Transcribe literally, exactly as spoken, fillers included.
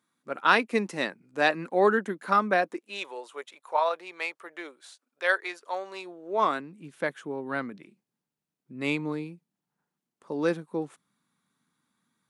But I contend that in order to combat the evils which equality may produce, there is only one effectual remedy, namely, political